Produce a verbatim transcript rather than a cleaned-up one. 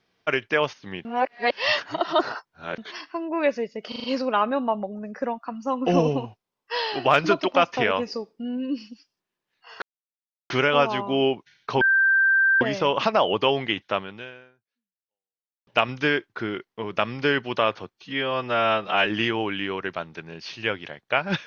를 떼었습니다. 아, 그래. 아, 한국에서 이제 계속 라면만 먹는 그런 감성으로 오, 완전 토마토 파스타를 똑같아요. 계속. 음, 와. 그래가지고 거기서 네. 하나 얻어온 게 있다면은 남들 그 어, 남들보다 더 뛰어난 알리오 올리오를 만드는 실력이랄까?